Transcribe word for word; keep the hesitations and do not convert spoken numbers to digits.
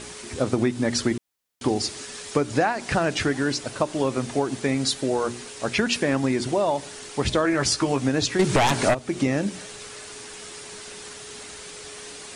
of the week next week schools. But that kind of triggers a couple of important things for our church family as well. We're starting our School of Ministry back up again.